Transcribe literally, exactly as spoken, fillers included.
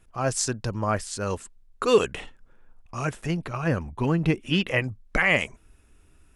I said to myself, "Good! I think I am going to eat," and bang!